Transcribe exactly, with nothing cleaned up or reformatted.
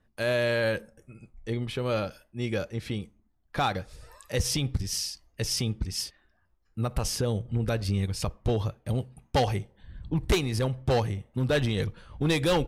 É, ele me chama Niga, enfim. Cara, é simples. É simples. Natação não dá dinheiro. Essa porra é um porre. O tênis é um porre. Não dá dinheiro. O negão